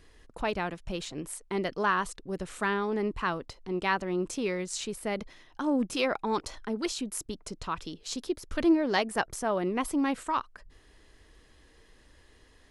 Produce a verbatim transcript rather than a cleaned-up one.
quite out of patience, and at last, with a frown and pout and gathering tears, she said, "Oh, dear aunt, I wish you'd speak to Totty. She keeps putting her legs up so and messing my frock."